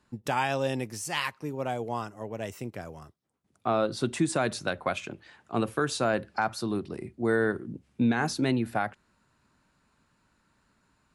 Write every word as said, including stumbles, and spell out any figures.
dial in exactly what I want or what I think I want? Uh, so two sides to that question. On the first side, absolutely. Where mass manufacturing